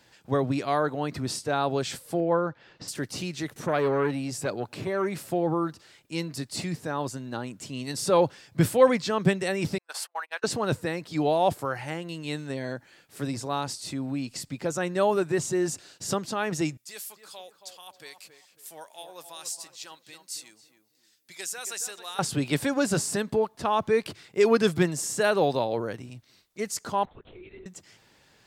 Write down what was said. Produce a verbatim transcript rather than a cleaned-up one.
where we are going to establish four strategic priorities that will carry forward into two thousand nineteen. And so before we jump into anything this morning, I just want to thank you all for hanging in there for these last two weeks, because I know that this is sometimes a difficult topic for all of us to jump into. Because as I said last week, if it was a simple topic, it would have been settled already. It's complicated.